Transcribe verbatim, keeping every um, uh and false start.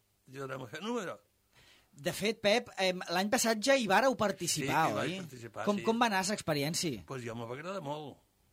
número. De fet, Pep, eh, l'any passat ja hi vàreu participar, sí, oi? Participar, com, sí. Com va anar aquesta experiència? Doncs pues jo m'ho va agradar molt.